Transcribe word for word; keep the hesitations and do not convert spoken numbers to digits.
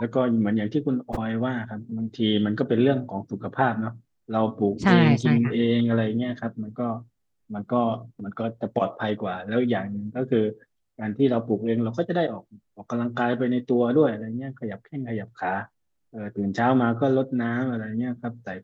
แล้วก็เหมือนอย่างที่คุณออยว่าครับบางทีมันก็เป็นเรื่องของสุขภาพเนาะเราปลูกใช่เองกินเอใช่ค่ะงอะไรเงี้ยครับมันก็มันก็มันก็จะปลอดภัยกว่าแล้วอย่างหนึ่งก็คือการที่เราปลูกเองเราก็จะได้ออกออกกำลังกายไปในตัวด้วยอะไรเงี้ยขยับแข้งขยับขาเออตื่นเช้ามาก็รดน้ำอะไรเงี้ยครับใส่